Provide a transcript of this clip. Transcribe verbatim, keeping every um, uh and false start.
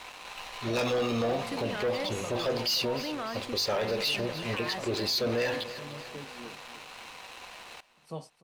L'amendement comporte une contradiction entre sa rédaction et l'exposé sommaire.